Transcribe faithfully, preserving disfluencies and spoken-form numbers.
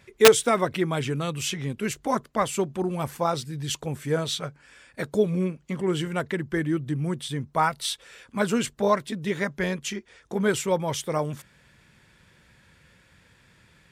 Eu estava aqui imaginando o seguinte, o esporte passou por uma fase de desconfiança, é comum, inclusive naquele período de muitos empates, mas o esporte, de repente, começou a mostrar um